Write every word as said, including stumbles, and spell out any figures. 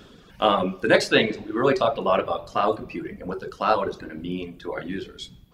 Um, the next thing is we really talked a lot about cloud computing and what the cloud is going to mean to our users.